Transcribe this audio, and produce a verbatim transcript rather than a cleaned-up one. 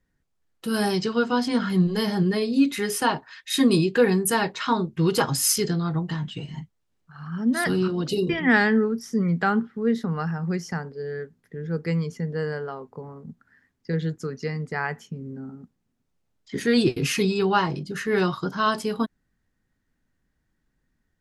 对，就会发现很累很累，一直在是你一个人在唱独角戏的那种感觉，啊，那所以我就既然如此，你当初为什么还会想着，比如说跟你现在的老公，就是组建家庭呢？其实也是意外，就是和他结婚。